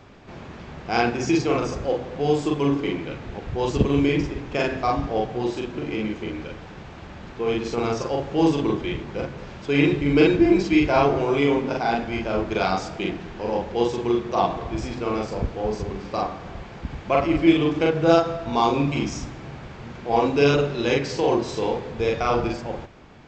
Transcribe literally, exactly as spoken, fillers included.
And this is known as opposable finger. Opposable means it can come opposite to any finger. So it is known as opposable finger. So in human beings we have only on the hand we have grasping or opposable thumb. This is known as opposable thumb. But if you look at the monkeys, on their legs also they have this